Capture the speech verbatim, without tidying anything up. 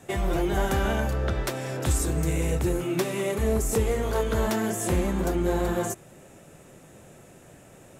Sen gana, düşünedin meni sen gana, sen gana.